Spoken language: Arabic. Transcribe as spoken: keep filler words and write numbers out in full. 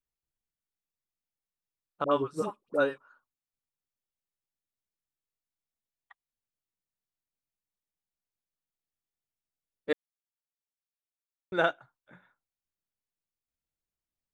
اه بالظبط ايوه. لا.